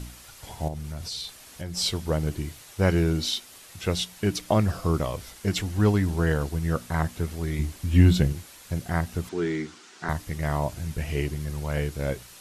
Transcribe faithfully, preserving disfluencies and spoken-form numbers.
calmness and serenity that is just, it's unheard of. It's really rare when you're actively using and actively acting out and behaving in a way that